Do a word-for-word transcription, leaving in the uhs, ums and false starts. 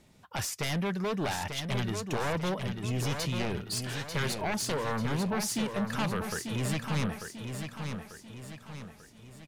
a standard lid latch, standard and it is durable and, and easy to use. There is also a removable seat and cover for easy cleaning.